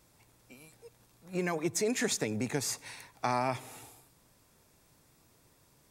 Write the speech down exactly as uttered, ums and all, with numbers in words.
you know, it's interesting because uh,